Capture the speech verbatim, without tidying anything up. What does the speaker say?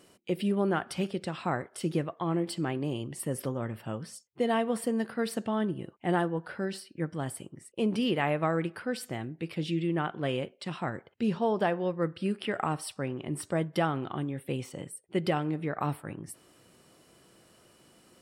If you will not take it to heart to give honor to my name, says the Lord of hosts, then I will send the curse upon you, and I will curse your blessings. Indeed, I have already cursed them, because you do not lay it to heart. Behold, I will rebuke your offspring and spread dung on your faces, the dung of your offerings.